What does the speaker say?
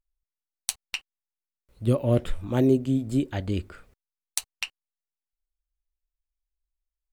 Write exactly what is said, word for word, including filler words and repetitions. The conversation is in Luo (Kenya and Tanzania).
Joot manigi ji adek